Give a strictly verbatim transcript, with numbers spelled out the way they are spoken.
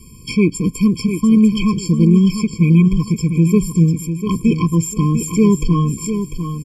Troops attempt to finally capture the last Ukrainian pocket of resistance at the Azovstal steel plant.